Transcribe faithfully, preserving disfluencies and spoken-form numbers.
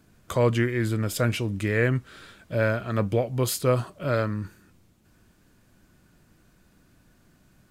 Call of Duty is an essential game uh, and a blockbuster. Um,